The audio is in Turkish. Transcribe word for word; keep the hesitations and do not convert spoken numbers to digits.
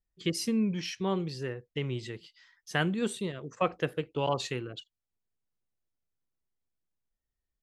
kesin düşman bize demeyecek. Sen diyorsun ya ufak tefek doğal şeyler.